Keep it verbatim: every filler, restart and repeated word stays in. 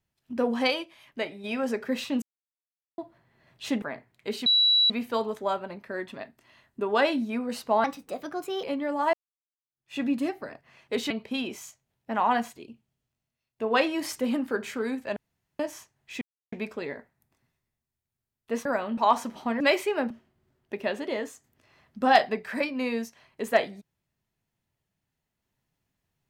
The way that you as a Christian should be different. It should be filled with love and encouragement. The way you respond to difficulty in your life should be different. It should be peace and honesty. The way you stand for truth and honesty should be clear. This is your own possible. It may seem impossible because it is, but the great news is that